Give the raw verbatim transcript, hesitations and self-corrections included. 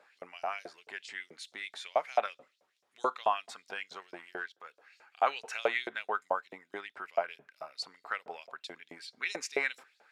when my eyes look at you and speak. So I've had to work on some things over the years, but I will tell you, network marketing really provided uh, some incredible opportunities. We didn't stay in it for